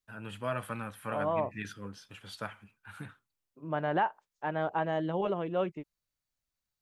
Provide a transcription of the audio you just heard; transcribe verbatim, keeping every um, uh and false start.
انا مش بعرف انا اتفرج على الجيم اه، بلايز خالص، مش بستحمل. ما انا لا، انا انا اللي هو الهايلايتد